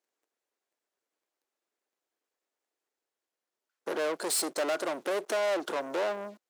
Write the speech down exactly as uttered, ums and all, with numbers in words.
Creo que cita la trompeta, el trombón.